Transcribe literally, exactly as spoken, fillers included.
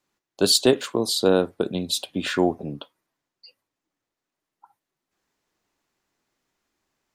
The stitch will serve but needs to be shortened.